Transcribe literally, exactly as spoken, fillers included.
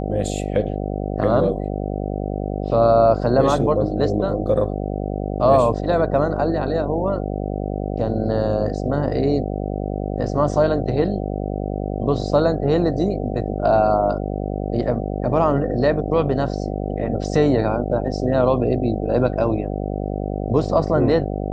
ماشي حلو. تمام. حلو قوي. فخليها معاك ماشي برضه في نبقى نبقى الليسته. نجربها. اه، ماشي. في لعبه كمان قال لي عليها هو، كان آه، اسمها ايه، اسمها سايلنت هيل. بص، سايلنت هيل دي بتبقى هي عباره عن لعبه رعب نفسي، يعني نفسيه، يعني انت تحس ان هي رعب ايه، بيرعبك قوي يعني. بص اصلا مم. ديت